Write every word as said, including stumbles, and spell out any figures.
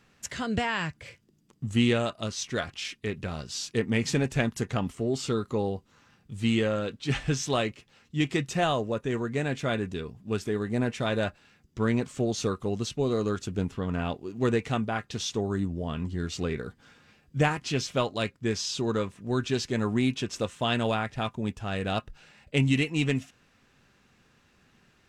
come back via a stretch. It does. It makes an attempt to come full circle via just like you could tell what they were going to try to do was they were going to try to bring it full circle. The spoiler alerts have been thrown out where they come back to story one years later. That just felt like this sort of, we're just going to reach. It's the final act. How can we tie it up? And you didn't even